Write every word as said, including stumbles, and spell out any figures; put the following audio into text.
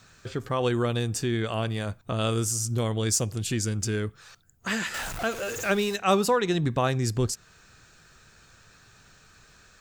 I should probably run into Anya. Uh, this is normally something she's into. I, I, I mean, I was already going to be buying these books